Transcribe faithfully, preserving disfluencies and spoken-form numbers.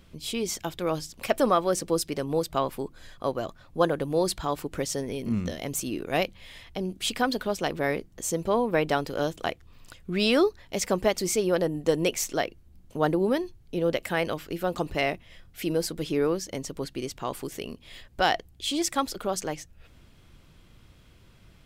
She's, after all, Captain Marvel is supposed to be the most powerful, or well, one of the most powerful person in mm. the M C U, right? And she comes across like very simple, very down to earth, like real, as compared to, say, you want the, the next like Wonder Woman, you know, that kind of, if you want to compare female superheroes and supposed to be this powerful thing. But she just comes across like